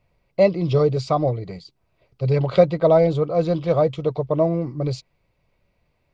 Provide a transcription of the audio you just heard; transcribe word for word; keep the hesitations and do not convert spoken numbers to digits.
and enjoy the summer holidays. The Democratic Alliance would urgently write to the Kopanong municipality